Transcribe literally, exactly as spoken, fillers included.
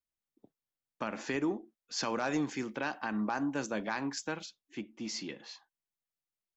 Per fer-ho, s'haurà d'infiltrar en bandes de gàngsters fictícies.